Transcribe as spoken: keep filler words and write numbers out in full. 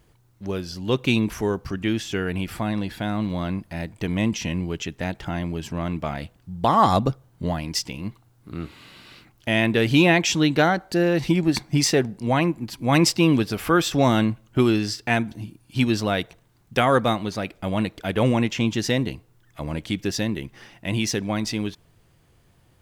was looking for a producer, and he finally found one at Dimension, which at that time was run by Bob Weinstein. Mm. And uh, he actually got, uh, he was, he said Wein, Weinstein was the first one who was, ab, he was like, Darabont was like, I want to, I don't want to change this ending. I want to keep this ending. And he said Weinstein was,